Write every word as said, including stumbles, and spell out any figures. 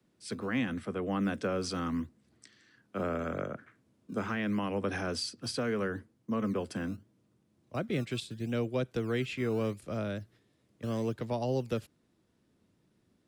It's a grand for the one that does um, uh, the high-end model that has a cellular modem built in. Well, I'd be interested to know what the ratio of, uh, you know, look of all of the